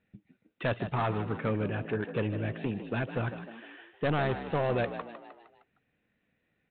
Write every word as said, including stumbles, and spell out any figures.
tested positive for COVID after getting the vaccine. So that sucked. Then I saw that